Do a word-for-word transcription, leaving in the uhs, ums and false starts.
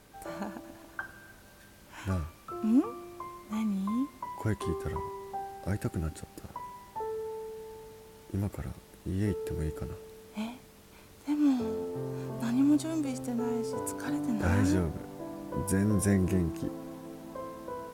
なあ、ん？何？声聞いたら会いたくなっちゃった。今から家行ってもいいかな？え、でも何も準備してないし疲れてない？大丈夫、全然元気。